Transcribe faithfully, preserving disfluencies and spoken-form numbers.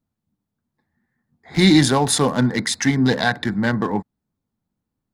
He is also an extremely active member of